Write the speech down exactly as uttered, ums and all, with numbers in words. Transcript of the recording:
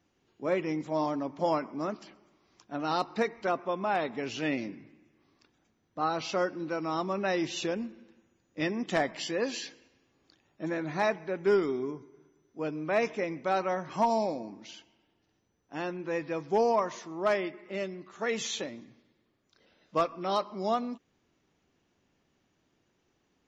waiting for an appointment, and I picked up a magazine by a certain denomination in Texas, and it had to do with making better homes and the divorce rate increasing, but not one